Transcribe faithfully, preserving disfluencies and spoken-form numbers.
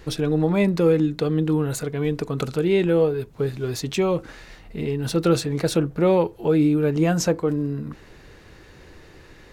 En algún momento él también tuvo un acercamiento con Tortorielo, después lo desechó. Eh, nosotros, en el caso del P R O, hoy una alianza con...